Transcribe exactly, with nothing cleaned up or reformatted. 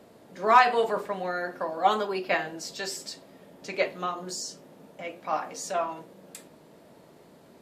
drive over from work or on the weekends just to get Mom's egg pie. So